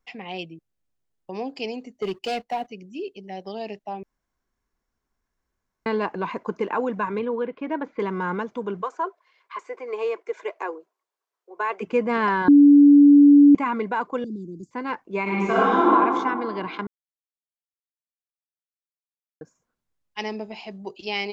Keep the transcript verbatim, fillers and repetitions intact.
لحمة عادي، فممكن انت التركية بتاعتك دي اللي هتغير الطعم. لا لا لا، كنت الاول بعمله غير كده، بس لما عملته بالبصل حسيت ان هي بتفرق قوي. وبعد كده بقيت اعمل بقى كل مره، بس انا يعني بصراحه ما بعرفش اعمل غير حمام بس. انا ما بحبه يعني،